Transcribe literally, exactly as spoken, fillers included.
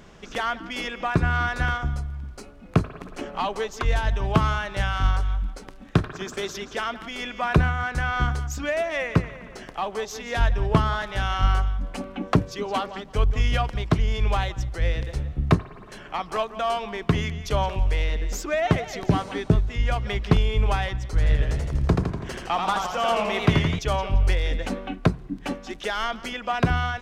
You can peel banana. I wish she had the one, yeah. She say she can peel banana. Swear, I wish she had the one, yeah. She want me dirty up me clean white spread and broke down me big chunk bed. Swear, she want me dirty up me clean white spread and mash down me big chunk bed. She can't peel banana.